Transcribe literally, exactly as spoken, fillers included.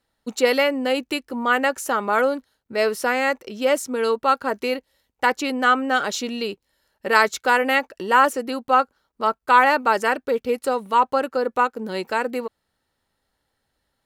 उंचेले नैतीक मानक सांबाळून वेवसायांत येस मेळोवपा खातीर ताची नामना आशिल्ली, राजकारण्यांक लांच दिवपाक वा काळ्या बाजारपेठेचो वापर करपाक न्हयकार दिवप.